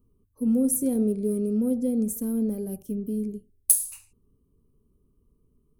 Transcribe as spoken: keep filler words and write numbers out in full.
Humusi ya milioni moja ni sawa na laki mbili.